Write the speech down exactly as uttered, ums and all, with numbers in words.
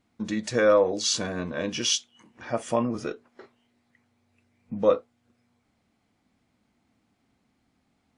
details and, and just have fun with it. But